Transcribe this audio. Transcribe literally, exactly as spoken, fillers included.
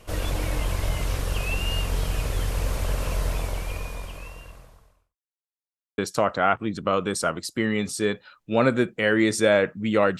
Talk to athletes about this. I've experienced it. One of the areas that we are